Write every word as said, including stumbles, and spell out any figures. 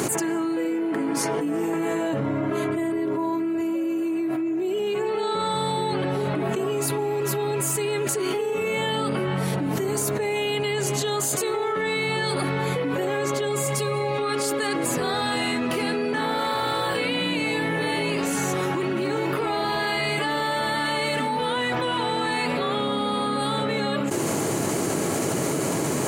still lingers here, and it won't leave me alone. These wounds won't seem to heal. This pain is just too real. There's just too much that time cannot erase. When you cried, I'd wipe away all of your tears.